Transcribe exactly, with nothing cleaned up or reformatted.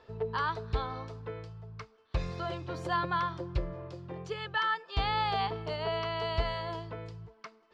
Aha, stojím tu sama, teba nie.